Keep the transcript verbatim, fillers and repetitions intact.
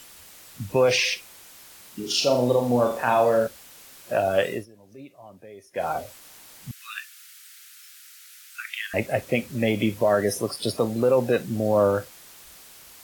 Busch is shown a little more power, uh, is an elite on-base guy. But again, I, I think maybe Vargas looks just a little bit more